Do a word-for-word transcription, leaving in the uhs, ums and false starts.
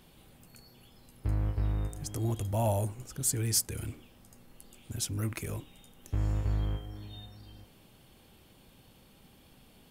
It's the one with the ball. Let's go see what he's doing. There's some roadkill.